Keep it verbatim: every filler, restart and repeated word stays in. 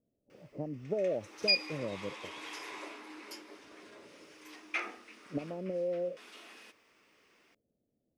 Han vakar över oss. När man eh,